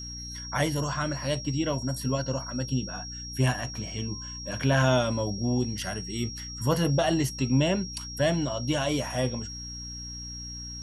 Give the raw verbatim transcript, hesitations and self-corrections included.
عايز اروح اعمل حاجات كتيره، وفي نفس الوقت اروح اماكن يبقى فيها اكل حلو، اكلها موجود، مش عارف ايه. في فتره بقى الاستجمام فاهم، نقضيها اي حاجه، مش